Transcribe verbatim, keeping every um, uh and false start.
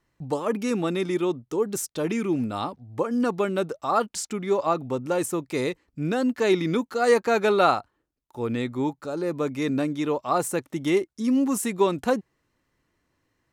ಬಾಡ್ಗೆ ಮನೆಲಿರೋ ದೊಡ್ಡ್ ಸ್ಟಡಿ ರೂಮ್ನ ಬಣ್ಣ ಬಣ್ಣದ್ ಆರ್ಟ್ ಸ್ಟುಡಿಯೋ ಆಗ್ ಬದ್ಲಾಯ್ಸೋಕೆ ನನ್ ಕೈಲಿನ್ನೂ ಕಾಯಕ್ಕಾಗಲ್ಲ. ಕೊನೆಗೂ ಕಲೆ ಬಗ್ಗೆ ನಂಗಿರೋ ಆಸಕ್ತಿಗೆ ಇಂಬು ಸಿಗೋಂಥ